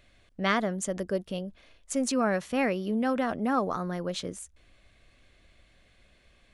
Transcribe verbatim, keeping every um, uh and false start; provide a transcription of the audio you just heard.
"Madam," said the good king, "since you are a fairy, you no doubt know all my wishes."